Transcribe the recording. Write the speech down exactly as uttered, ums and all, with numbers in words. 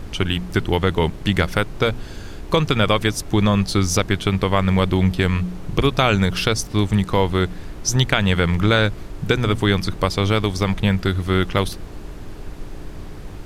czyli tytułowego Pigafetta, kontenerowiec płynący z zapieczętowanym ładunkiem, brutalny chrzest równikowy, znikanie we mgle, denerwujących pasażerów zamkniętych w klaustr...